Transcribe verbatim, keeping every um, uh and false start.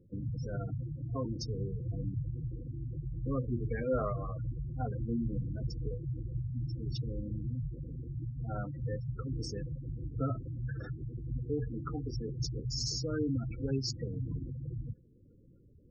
It's a home to um, a lot of people go, oh, aluminium, that's good. Um, there's composite, but unfortunately composites get so much waste going on.